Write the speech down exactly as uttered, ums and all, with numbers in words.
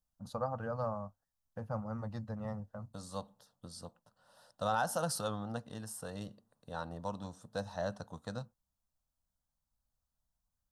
بصراحة الرياضة شايفها مهمة جدا يعني، فاهم. بالظبط بالظبط. طب انا عايز اسالك سؤال، بما انك ايه لسه ايه يعني برضو في بدايه حياتك وكده،